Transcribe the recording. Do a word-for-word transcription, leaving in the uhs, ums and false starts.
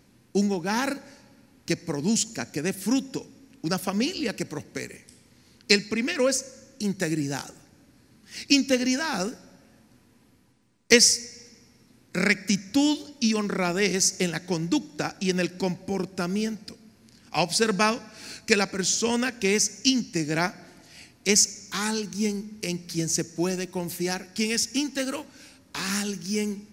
Un hogar que produzca, que dé fruto, una familia que prospere. El primero es integridad. Integridad es rectitud y honradez en la conducta y en el comportamiento. ¿Ha observado que la persona que es íntegra es alguien en quien se puede confiar? ¿Quién es íntegro? Alguien